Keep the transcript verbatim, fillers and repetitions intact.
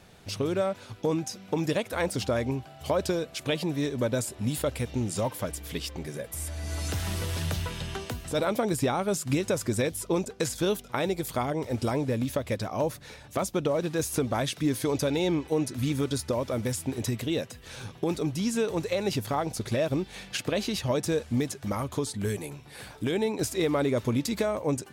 Schröder. Und um direkt einzusteigen, heute sprechen wir über das Lieferketten-Sorgfaltspflichtengesetz. Seit Anfang des Jahres gilt das Gesetz und es wirft einige Fragen entlang der Lieferkette auf. Was bedeutet es zum Beispiel für Unternehmen und wie wird es dort am besten integriert? Und um diese und ähnliche Fragen zu klären, spreche ich heute mit Markus Löning. Löning ist ehemaliger Politiker und